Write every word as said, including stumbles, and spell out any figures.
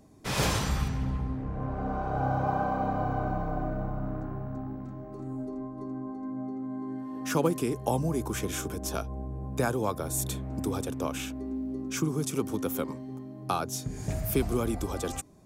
সবাইকে অমর একুশের শুভেচ্ছা। তেরো আগস্ট দু হাজার দশ শুরু হয়েছিল ভূত এফ এম। আজ ফেব্রুয়ারি দু হাজার